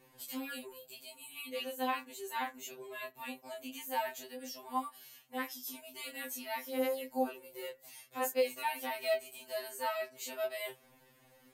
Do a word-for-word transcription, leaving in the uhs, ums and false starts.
اجتماعی میدیدین این دل زرد میشه زرد میشه اومد پایین، اون دیگه زرد شده به شما نه کیکی میده نه تیرک گل میده. پس بهتره که اگر دیدین داره زرد میشه و به